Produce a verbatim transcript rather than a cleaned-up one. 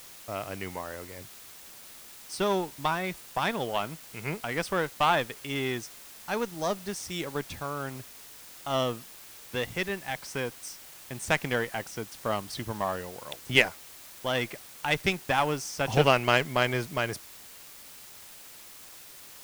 uh, a new Mario game. So my final one, mm-hmm. I guess we're at five, is I would love to see a return of the hidden exits and secondary exits from Super Mario World. Yeah. Like, I think that was such Hold a... Hold on, mine, mine is... Mine is